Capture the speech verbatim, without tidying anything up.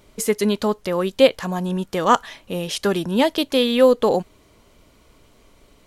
大切に取っておいて、たまに見ては、えー、一人にやけていようと思う